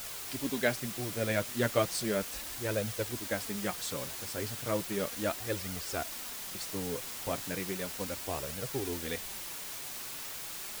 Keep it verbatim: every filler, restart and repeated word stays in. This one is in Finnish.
FutuCastin kuuntelijat ja katsojat jälleen yhteen FutuCastin jaksoon. Tässä on Isaac Rautio ja Helsingissä istuu partneri William von der Paalen. Mitä kuuluu, Vili?